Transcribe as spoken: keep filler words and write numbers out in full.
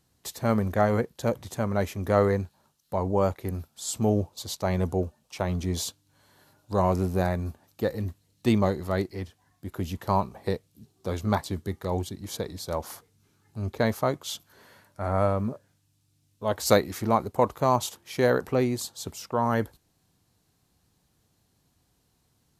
determine go, determination going by working small, sustainable changes rather than getting demotivated because you can't hit those massive big goals that you've set yourself. Okay, folks. Um, like I say, if you like the podcast, share it, please. Subscribe.